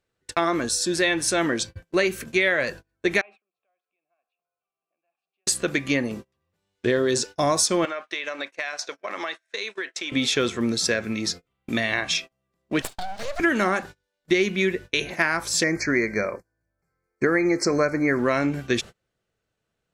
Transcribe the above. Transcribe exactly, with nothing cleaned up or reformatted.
Thomas, Suzanne Summers, Leif Garrett, the guy. Just the beginning. There is also an update on the cast of one of my favorite T V shows from the seventies, MASH, which, believe it or not, debuted a half century ago. During its eleven-year run, the